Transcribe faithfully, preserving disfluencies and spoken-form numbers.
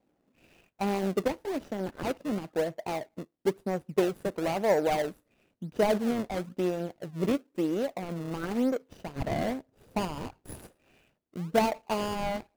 And the definition I came up with at its most basic level was judgment as being vritti, or mind chatter, thoughts, that are